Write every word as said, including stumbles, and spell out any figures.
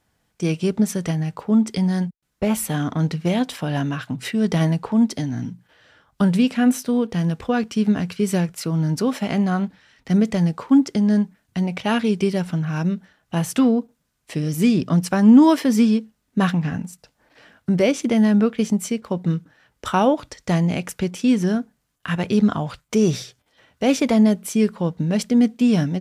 die Ergebnisse deiner KundInnen besser und wertvoller machen für deine KundInnen? Und wie kannst du deine proaktiven Akquiseaktionen so verändern, damit deine KundInnen eine klare Idee davon haben, was du für sie, und zwar nur für sie, machen kannst? Und welche deiner möglichen Zielgruppen braucht deine Expertise, aber eben auch dich? Welche deiner Zielgruppen möchte mit dir, mit